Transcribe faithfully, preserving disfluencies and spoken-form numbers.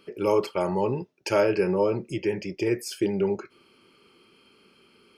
Laut Ramon Teil der neuen Identitätsfindung.